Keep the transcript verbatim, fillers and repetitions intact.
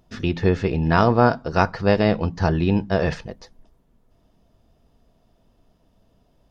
Friedhöfe in Narva, Rakvere und Tallinn eröffnet.